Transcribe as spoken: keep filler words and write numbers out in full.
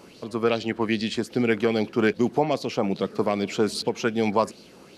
bardzo wyraźnie powiedzieć, jest tym regionem, który był po macoszemu traktowany przez poprzednią władzę.